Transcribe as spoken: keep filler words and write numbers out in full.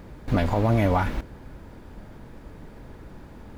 หมายความว่าไงวะ